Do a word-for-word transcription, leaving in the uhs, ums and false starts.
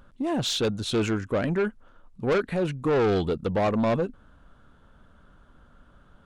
"Yes," said the scissors grinder. "The work has gold at the bottom of it."